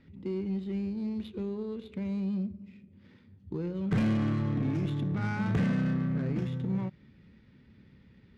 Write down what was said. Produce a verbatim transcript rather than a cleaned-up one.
Didn't seem so strange. Well, I used to buy, I used to moan.